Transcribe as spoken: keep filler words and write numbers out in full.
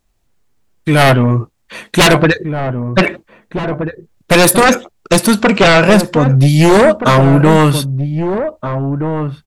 Claro, claro, pero, claro, pero, claro, pero, pero esto es, esto es porque ha pero esto es, esto es respondido a porque ha unos, respondido a unos